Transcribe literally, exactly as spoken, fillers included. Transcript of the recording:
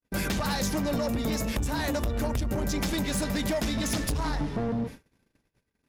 Bias from the lobbyists, tired of a culture pointing fingers at the obvious. I'm tired.